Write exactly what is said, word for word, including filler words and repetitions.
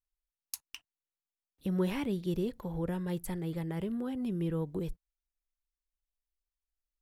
ĩmwe harĩ igĩrĩ kũhũra maita na igana rĩmwe nĩ mĩrongo ĩtatũ.